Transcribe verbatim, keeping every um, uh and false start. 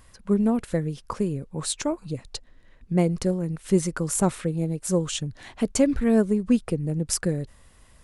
were not very clear or strong yet. Mental and physical suffering and exhaustion had temporarily weakened and obscured.